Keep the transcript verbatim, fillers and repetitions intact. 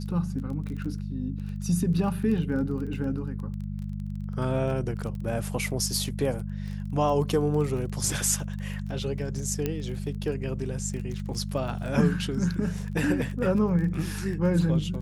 L'histoire, c'est vraiment quelque chose qui... Si c'est bien fait, je vais adorer, je vais adorer quoi. Ah, d'accord. Bah, franchement, c'est super. Moi, à aucun moment, j'aurais pensé à ça. Ah, je regarde une série, je fais que regarder la série. Je pense pas à autre chose. Ah non, mais... Ouais, j'aime,